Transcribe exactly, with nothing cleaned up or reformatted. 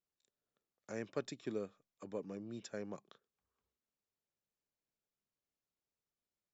I am particular about my Mee Tai Mak